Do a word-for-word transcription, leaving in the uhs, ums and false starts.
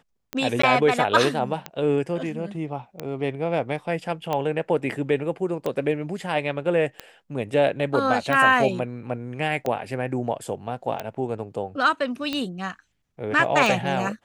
มีแฟอาจจะย้ายบริษัทแล้วนไปแล้วป่ะด้วยซ้ำป่ะเออโทษทีโทษทีป่ะเออเบนก็แบบไม่ค่อยช่ำชองเรื่องนี้ปกติคือเบนก็พูดตรงๆแต่เบนเป็นผู้ชายไงมันก็เลยเหมือนจะในบเออทบาททางใช่สังคมมันมันง่ายกว่าใช่ไหมดูเหมาะสมมากกว่าถ้าพูดกันตรงแล้วเอาเป็นผู้หญิงอ่ๆเออถ้าอ้อน่าแปลไปห้าวกเลยนะ